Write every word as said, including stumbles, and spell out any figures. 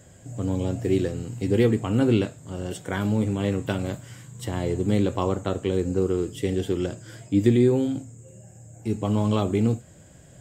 பண்ணுவாங்களான்னு தெரியல. இதுவரையும் அப்படி பண்ணதில்லை. ஸ்க்ராமும் ஹிமாலயன் விட்டாங்க, சே எதுவுமே இல்லை, பவர் டார்க்கில் எந்த ஒரு சேஞ்சஸும் இல்லை. இதுலேயும் இது பண்ணுவாங்களா அப்படின்னு